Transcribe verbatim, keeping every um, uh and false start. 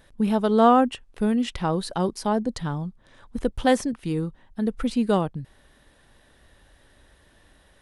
We have a large, furnished house outside the town, with a pleasant view and a pretty garden.